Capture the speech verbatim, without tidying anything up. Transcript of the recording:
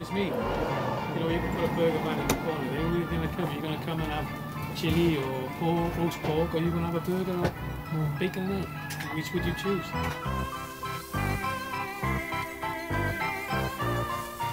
It's me. You know, you can put a burger van in the corner there. Where are you going to come? Are you going to come and have chili or pork, roast pork, or are you going to have a burger or mm. bacon and egg? Which would you choose?